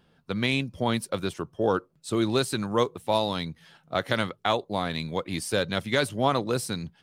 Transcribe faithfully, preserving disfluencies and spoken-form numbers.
the main points of this report. So he listened and wrote the following, uh, kind of outlining what he said. Now, if you guys want to listen